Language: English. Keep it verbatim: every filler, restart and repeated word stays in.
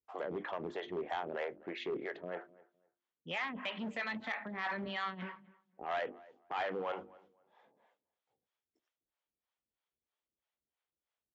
on every conversation we have, and I appreciate your time. Yeah, thank you so much, Chuck, for having me on. All right. Bye, everyone.